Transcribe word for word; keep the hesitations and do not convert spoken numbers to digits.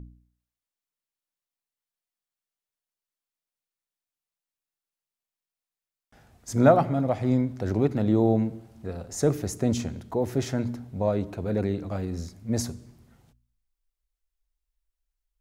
بسم الله الرحمن الرحيم. تجربتنا اليوم the surface tension coefficient by capillary rise method.